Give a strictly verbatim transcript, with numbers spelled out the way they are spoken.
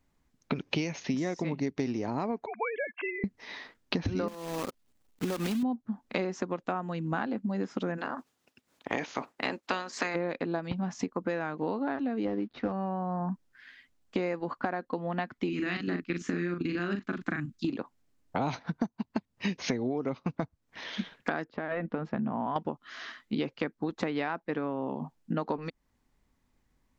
¿Qué hacía? ¿Como Sí. que peleaba? ¿Cómo era? ¿Qué, qué hacía? Lo, lo mismo, eh, se portaba muy mal, es muy desordenado. Eso. Entonces, la misma psicopedagoga le había dicho que buscara como una actividad en la que él se ve obligado a estar tranquilo. Ah, seguro. ¿Cachai? Entonces, no, pues, y es que pucha ya, pero no conmigo.